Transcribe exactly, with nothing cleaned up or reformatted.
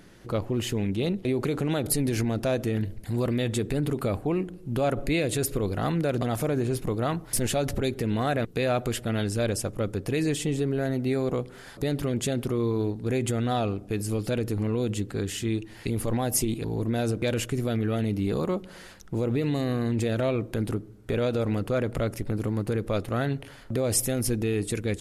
Cahul și Ungheni. Eu cred că nu mai puțin de jumătate vor merge pentru Cahul, doar pe acest program, dar în afară de acest program sunt și alte proiecte mari, pe apă și canalizare sunt aproape treizeci și cinci de milioane de euro, pentru un centru regional pe dezvoltare tehnologică și informații urmează iarăși câteva milioane de euro. Vorbim în general pentru perioada următoare, practic pentru următorii patru ani, de o asistență de circa